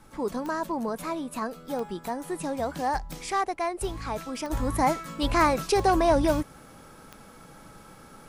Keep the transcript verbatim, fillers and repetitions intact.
普通抹布摩擦力强，又比钢丝球柔和，刷得干净还不生涂层。你看，这都没有用。